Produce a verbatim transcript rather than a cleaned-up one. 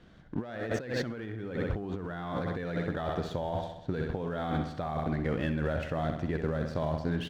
Right, it's like somebody who like pulls around, like they like forgot the sauce, so they pull around and stop and then go in the restaurant to get the right sauce, and it's